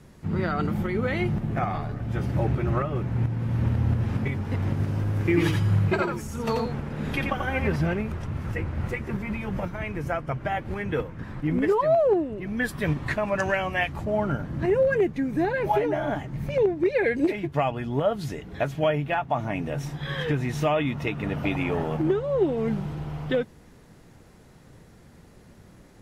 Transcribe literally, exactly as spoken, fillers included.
We are on the freeway? No, just open road. He, he was, he was slow. Get behind us, honey. Take take the video behind us out the back window. You missed no. him. You missed him coming around that corner. I don't want to do that. I why feel, not? I feel weird. He probably loves it. That's why he got behind us. It's because he saw you taking a video of him. No.